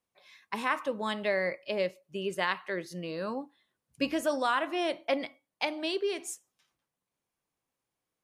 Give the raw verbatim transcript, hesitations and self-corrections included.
I have to wonder if these actors knew, because a lot of it, and and maybe it's